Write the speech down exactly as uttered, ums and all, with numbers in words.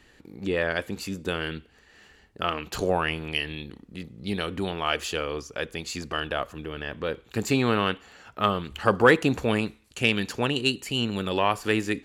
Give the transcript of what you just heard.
Yeah, I think she's done um, touring and, you know, doing live shows. I think she's burned out from doing that. But continuing on, um, her breaking point came in twenty eighteen when the Las Vegas